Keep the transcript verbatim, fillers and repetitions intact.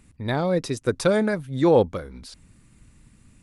Now it is the turn of your bones.